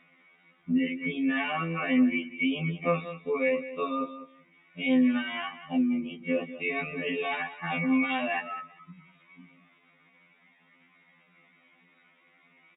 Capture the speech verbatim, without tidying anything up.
destinado en distintos puestos en la administración de la Armada.